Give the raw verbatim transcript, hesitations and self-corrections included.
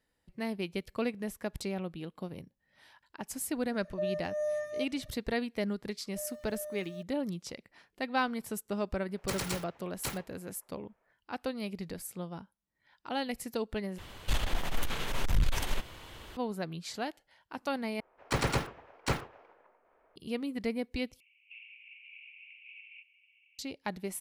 Ne vědět, kolik dneska přijalo bílkovin. A co si budeme povídat, i když připravíte nutričně super skvělý jídelníček, tak vám něco z toho pravděpodobně batole smete ze stolu. A to někdy doslova. Ale nechci to úplně zamýšlet, a to nejen je mít denně pět a dvě